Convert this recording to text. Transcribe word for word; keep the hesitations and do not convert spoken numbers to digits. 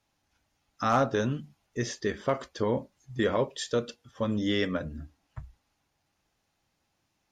Aden ist de facto die Hauptstadt von Jemen.